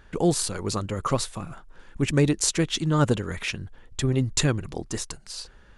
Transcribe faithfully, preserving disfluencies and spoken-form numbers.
It also was under a crossfire, which made it stretch in either direction to an interminable distance.